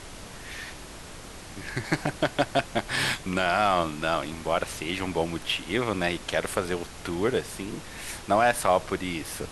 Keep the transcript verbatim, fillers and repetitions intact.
Não, não, embora seja um bom motivo, né? E quero fazer o tour, assim, não é só por isso.